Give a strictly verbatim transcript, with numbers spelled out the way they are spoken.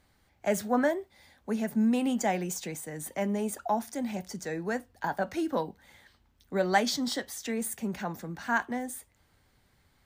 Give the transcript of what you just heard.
As women, we have many daily stresses, and these often have to do with other people. Relationship stress can come from partners,